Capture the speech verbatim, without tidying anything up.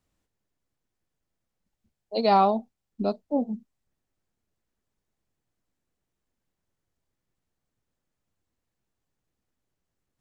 Legal. Bacana.